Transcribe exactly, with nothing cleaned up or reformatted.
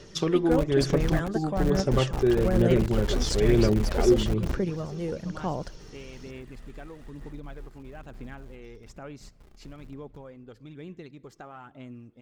Solo como que me faltó un poco como esa parte de hablar de alguna cazuela, un caldo. De, de explicarlo con un poquito más de profundidad, al final eh, estabais, si no me equivoco, en dos mil veinte, el equipo estaba en,